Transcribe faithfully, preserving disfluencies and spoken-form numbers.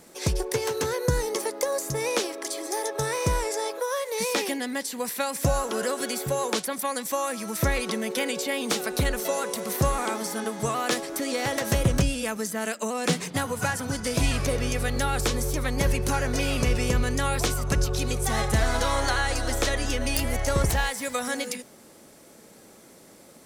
You'll be on my mind if I don't sleep, but you light up my eyes like morning. The second I met you I fell forward, over these forwards I'm falling for you. Afraid to make any change if I can't afford to. Before I was underwater, till you elevated me, I was out of order. Now we're rising with the heat, baby you're a narcissist. You're in every part of me, maybe I'm a narcissist, but you keep me tied down. Don't lie, you've been studying me with those eyes, you're a hundred degrees.